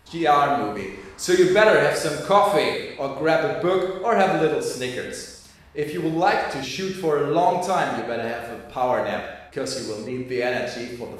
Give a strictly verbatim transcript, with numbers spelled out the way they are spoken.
G R movie. So you better have some coffee or grab a book or have a little Snickers. If you would like to shoot for a long time, you better have a power nap, because you will need the energy for the